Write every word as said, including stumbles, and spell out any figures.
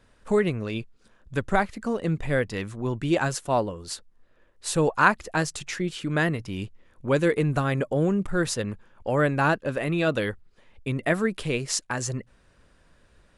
Accordingly, the practical imperative will be as follows. So act as to treat humanity, whether in thine own person or in that of any other, in every case as an